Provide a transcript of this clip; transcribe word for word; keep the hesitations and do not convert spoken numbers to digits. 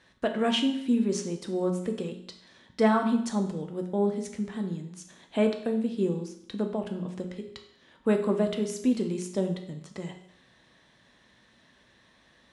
but rushing furiously towards the gate, down he tumbled with all his companions, head over heels, to the bottom of the pit, where Corvetto speedily stoned them to death.